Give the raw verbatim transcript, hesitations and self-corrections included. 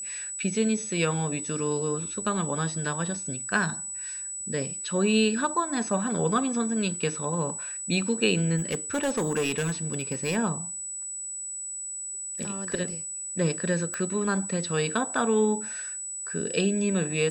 비즈니스 영어 위주로 수강을 원하신다고 하셨으니까, 네, 저희 학원에서 한 원어민 선생님께서 미국에 있는 애플에서 오래 일을 하신 분이 계세요. 네, 아, 그래, 네네. 네, 그래서 그분한테 저희가 따로 그 A님을 위해서